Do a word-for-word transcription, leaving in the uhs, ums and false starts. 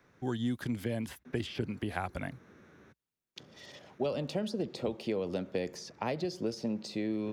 were you convinced they shouldn't be happening? Well, in terms of the Tokyo Olympics, I just listened to